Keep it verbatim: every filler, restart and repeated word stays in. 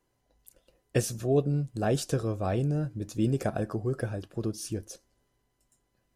Es wurden leichtere Weine mit weniger Alkoholgehalt produziert.